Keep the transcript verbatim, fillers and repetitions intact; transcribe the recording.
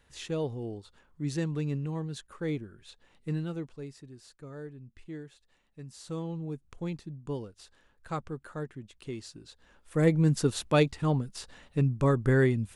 shell holes resembling enormous craters. In another place it is scarred and pierced and sewn with pointed bullets, copper cartridge cases, fragments of spiked helmets, and barbarian